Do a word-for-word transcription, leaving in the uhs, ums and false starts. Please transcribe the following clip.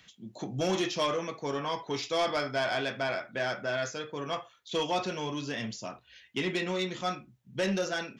موج چهارم کرونا، کشتار و در در در اثر کرونا، سوغات نوروز امسال. یعنی به نوعی میخوان بندازن